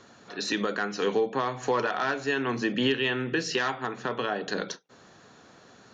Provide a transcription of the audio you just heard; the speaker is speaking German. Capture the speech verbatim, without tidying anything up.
ist über ganz Europa, Vorderasien und Sibirien bis Japan verbreitet.